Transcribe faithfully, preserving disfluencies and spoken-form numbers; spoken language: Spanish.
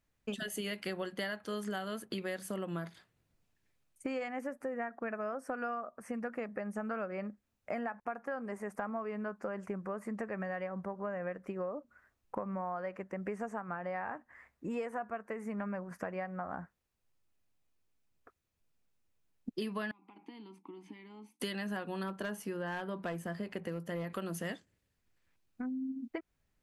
Mucho así de que voltear a todos lados y ver solo mar. Sí, en eso estoy de acuerdo, solo siento que pensándolo bien, en la parte donde se está moviendo todo el tiempo, siento que me daría un poco de vértigo, como de que te empiezas a marear, y esa parte sí no me gustaría nada. Y bueno, aparte de los cruceros, ¿tienes alguna otra ciudad o paisaje que te gustaría conocer? Mm, sí.